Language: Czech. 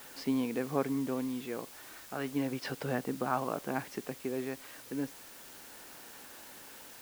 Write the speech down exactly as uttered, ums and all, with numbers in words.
si někde v horní dolní, že jo. A lidi neví, co to je, ty bláho, a to já chci taky, takže dnes